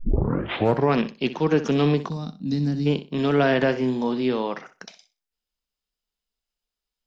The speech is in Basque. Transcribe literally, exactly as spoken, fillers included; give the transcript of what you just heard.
Orduan, ekor ekonomikoa denari nola eragingo dio horrek?